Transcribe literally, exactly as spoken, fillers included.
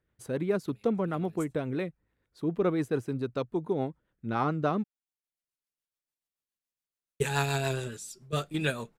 சரியா சுத்தம் பண்ணாம போயிட்டாங்களே! சூப்பர்வைசர் செஞ்ச தப்புக்கும் நான் தான் Yes, but you know,